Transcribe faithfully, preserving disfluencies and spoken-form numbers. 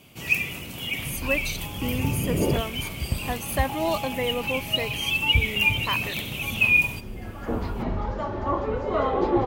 Switched beam systems have several available fixed beam patterns.